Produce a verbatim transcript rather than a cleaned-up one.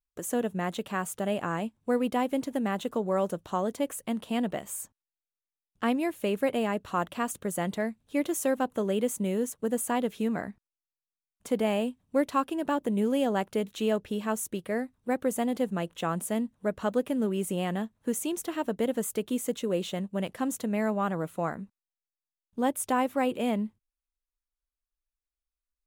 episode of Magicast dot A I, where we dive into the magical world of politics and cannabis. I'm your favorite A I podcast presenter, here to serve up the latest news with a side of humor. Today, we're talking about the newly elected G O P House Speaker, Representative Mike Johnson, Republican Louisiana, who seems to have a bit of a sticky situation when it comes to marijuana reform. Let's dive right in.